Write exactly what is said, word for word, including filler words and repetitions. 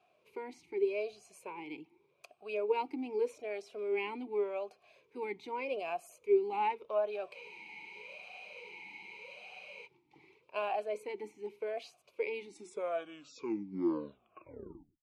First, for the Asia Society, we are welcoming listeners from around the world who are joining us through live audio. Uh, as I said, this is a first for Asia Society, so yeah.